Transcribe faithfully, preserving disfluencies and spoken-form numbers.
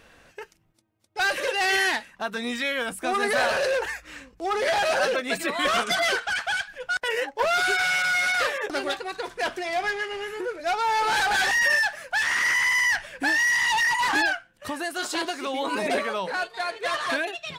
助けてー。あとにじゅうびょうです。俺がやられる俺がやられるあとにじゅうびょう待って待って待って待ってやばいやばいやばいやばいやばいやばい。コセンさん死んだけど終わんないんだけど。